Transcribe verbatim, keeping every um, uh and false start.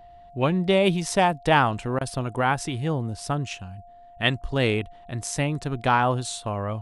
One day he sat down to rest on a grassy hill in the sunshine, and played and sang to beguile his sorrow.